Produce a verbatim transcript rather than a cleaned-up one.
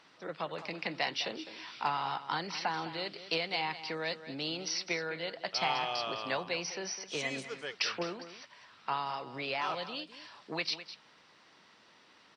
the Republican convention, uh, unfounded, inaccurate, mean-spirited attacks uh, with no basis in truth, uh, reality, which